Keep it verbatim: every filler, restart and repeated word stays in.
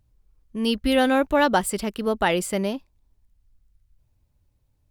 নিপীড়ণৰ পৰা বাচি থাকিব পাৰিছেনে